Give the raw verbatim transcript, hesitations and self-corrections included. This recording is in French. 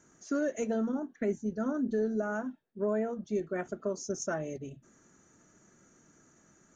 fut également président de la Royal Geographical Society.